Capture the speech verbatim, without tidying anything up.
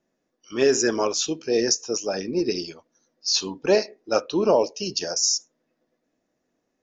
Meze malsupre estas la enirejo, supre la turo altiĝas.